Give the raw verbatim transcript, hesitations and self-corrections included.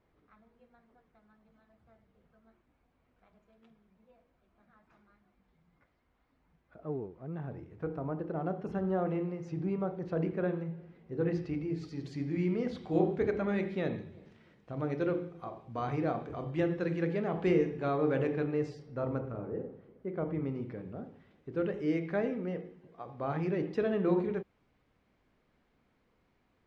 Anong gimana ko sama gimana sarti ko mah kada pengen dia එක හා සමානයි. ඔව් අන්න හරි. එතකොට තමන්ට එතන අනත්ත් සංඥාව නෙන්නේ සිදුවීමක් නේ ස්ටඩි කරන්නේ. එතකොට සිදුවීමේ ස්කෝප් එක තමයි කියන්නේ. තමන් එතකොට බාහිර අභ්‍යන්තර කියලා කියන්නේ අපේ ගාව වැඩ කරන ධර්මතාවය. ඒක අපි මෙනෙහි කරනවා. එතකොට ඒකයි මේ බාහිර එච්චරනේ ලෝකෙකට